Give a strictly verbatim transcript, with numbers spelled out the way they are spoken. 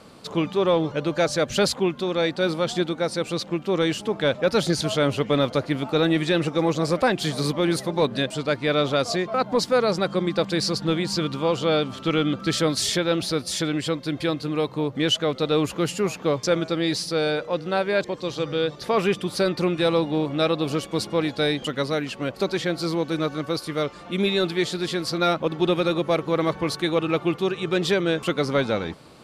Z kulturą, edukacja przez kulturę i to jest właśnie edukacja przez kulturę i sztukę. Ja też nie słyszałem Chopina w takim wykonaniu, widziałem, że go można zatańczyć, to zupełnie swobodnie przy takiej aranżacji. Atmosfera znakomita w tej Sosnowicy, w dworze, w którym w tysiąc siedemset siedemdziesiątym piątym roku mieszkał Tadeusz Kościuszko. Chcemy to miejsce odnawiać po to, żeby tworzyć tu centrum dialogu narodów Rzeczpospolitej. Przekazaliśmy sto tysięcy złotych na ten festiwal i milion dwieście tysięcy na odbudowę tego parku w ramach Polskiego Ładu dla Kultury i będziemy przekazywać dalej.